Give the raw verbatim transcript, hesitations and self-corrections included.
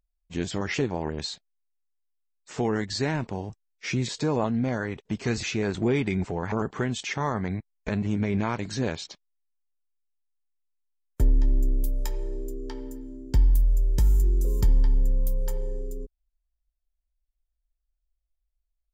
or chivalrous. For example, she's still unmarried because she is waiting for her Prince Charming, and he may not exist.